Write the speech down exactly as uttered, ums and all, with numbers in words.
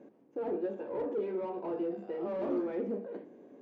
So I'm just like, okay, wrong audience then, never mind.